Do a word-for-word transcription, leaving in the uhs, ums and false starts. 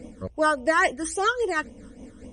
Well, that the song had